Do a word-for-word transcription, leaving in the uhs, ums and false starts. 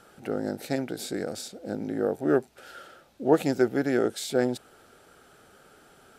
during and came to see us in New York. We were working at the Video Exchange.